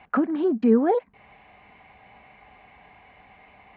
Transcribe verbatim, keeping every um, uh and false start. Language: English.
Couldn't he do it?